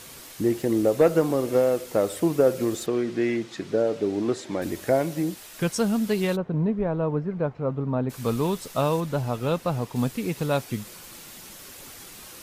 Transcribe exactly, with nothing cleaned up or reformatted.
لیکن له بده مرغه تعصب دا جوړ شوی دی چې دا د ولس مالکان دي. که څه هم د ایالت نوي اعلی وزیر ډاکټر عبدالمالک بلوچ او د هغه په حکومتي ائتلاف کې